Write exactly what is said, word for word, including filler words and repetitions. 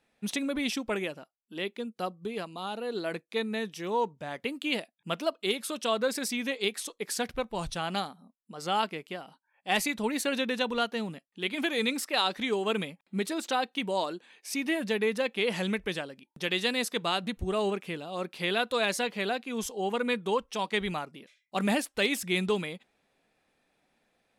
Sting में भी issue पड़ गया था, लेकिन तब भी हमारे लड़के ने जो बैटिंग की है, मतलब एक सौ चौदह से सीधे एक सौ इकसठ पर पहुंचाना मजाक है क्या? ऐसी थोड़ी सर जडेजा बुलाते हैं उन्हें। लेकिन फिर इनिंग्स के आखिरी ओवर में मिचेल स्टार्क की बॉल सीधे जडेजा के हेलमेट पे जा लगी। जडेजा ने इसके बाद भी पूरा ओवर खेला और खेला तो ऐसा खेला कि उस ओवर में दो चौके भी मार दिए और महज तेईस गेंदों में